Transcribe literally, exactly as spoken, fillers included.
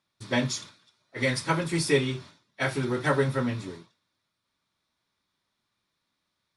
benched against Coventry City after recovering from injury.